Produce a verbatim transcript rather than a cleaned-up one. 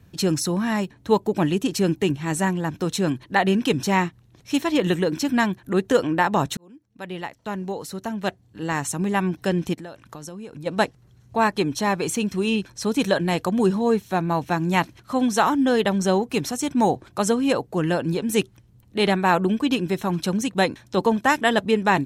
Thị trường số hai thuộc Cục Quản lý Thị trường tỉnh Hà Giang làm tổ trưởng đã đến kiểm tra. Khi phát hiện lực lượng chức năng, đối tượng đã bỏ trốn và để lại toàn bộ số tang vật là sáu mươi lăm cân thịt lợn có dấu hiệu nhiễm bệnh. Qua kiểm tra vệ sinh thú y, số thịt lợn này có mùi hôi và màu vàng nhạt, không rõ nơi đóng dấu kiểm soát giết mổ, có dấu hiệu của lợn nhiễm dịch. Để đảm bảo đúng quy định về phòng chống dịch bệnh, tổ công tác đã lập biên bản